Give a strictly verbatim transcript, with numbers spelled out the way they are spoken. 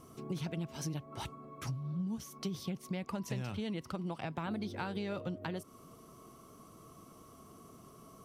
ich habe in der Pause gedacht, boah, du musst dich jetzt mehr konzentrieren. Ja. Jetzt kommt noch Erbarme dich Arie und alles.